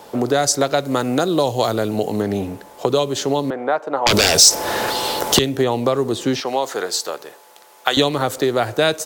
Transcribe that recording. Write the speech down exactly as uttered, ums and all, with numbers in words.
فرموده است لقد من الله علی المؤمنین، خدا به شما منت نهاده است که این پیامبر رو به سوی شما فرستاده. ایام هفته وحدت